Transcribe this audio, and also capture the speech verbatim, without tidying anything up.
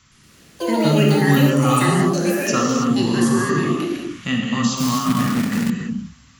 Iran, and Osman.